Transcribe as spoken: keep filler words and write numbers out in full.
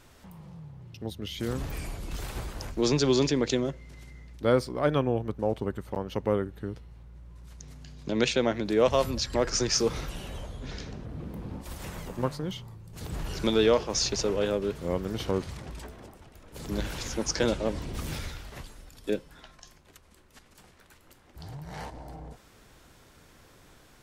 Ich muss mich healen. Wo sind sie, wo sind sie? Markier mal. Da ist einer nur noch mit dem Auto weggefahren, ich hab beide gekillt. Dann möchte er manchmal Dior haben, ich mag es nicht so. Was magst du nicht? Das ist mein Dior, was ich jetzt dabei habe. Ja, nehm ich halt. Ne, das kann's keiner haben. Ja. Yeah.